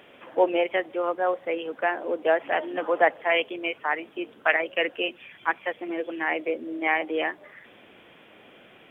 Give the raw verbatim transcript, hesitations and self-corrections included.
वो मेरे साथ जो होगा वो सही होगा। वो जज साहब ने बहुत अच्छा है कि मेरी सारी चीज़ पढ़ाई करके अच्छा से मेरे को न्याय दे न्याय दिया।